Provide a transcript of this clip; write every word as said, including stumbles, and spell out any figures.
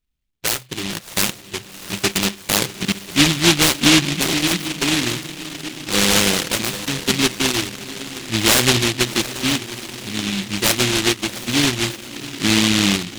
viagens executivas, de viagens executivas e